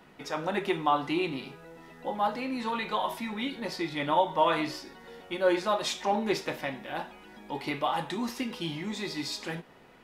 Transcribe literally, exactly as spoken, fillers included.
I'm going to give Maldini. Well, Maldini's only got a few weaknesses, you know, boys. You know, he's not the strongest defender. Okay, but I do think he uses his strength.